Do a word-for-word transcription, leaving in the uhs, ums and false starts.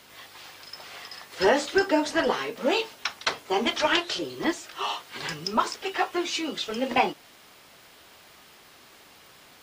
First we'll go to the library, then the dry cleaners, and I must pick up those shoes from the men.